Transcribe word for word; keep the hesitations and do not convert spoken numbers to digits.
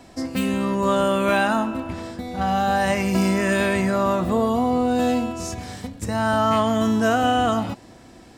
You around, I hear your voice down the